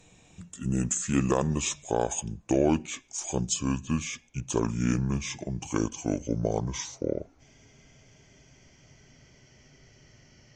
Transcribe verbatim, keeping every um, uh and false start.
In den vier Landessprachen Deutsch, Französisch, Italienisch und Rätoromanisch vor.